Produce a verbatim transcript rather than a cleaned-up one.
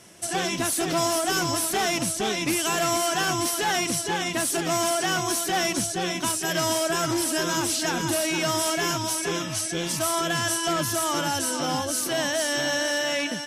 دست کارم حسین بیقرارم حسین دست کارم حسین غم ندارم روز محشر توی یارم سار الله سار الله حسین